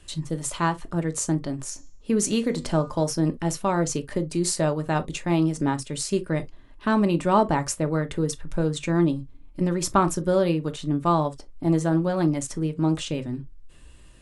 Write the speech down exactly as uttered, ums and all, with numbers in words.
into this half-uttered sentence. He was eager to tell Coulson, as far as he could do so without betraying his master's secret, how many drawbacks there were to his proposed journey, and the responsibility which it involved, and his unwillingness to leave Monkshaven.